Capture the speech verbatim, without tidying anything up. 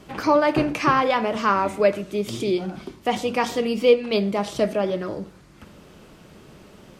Coleg yn cau am yr haf wedi dydd Llun, felly gallwn ni ddim mynd â'r llyfrau yn ôl.